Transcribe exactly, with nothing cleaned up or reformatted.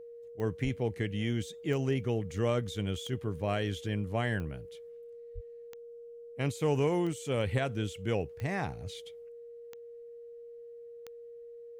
where people could use illegal drugs in a supervised environment. And so those uh, had this bill passed.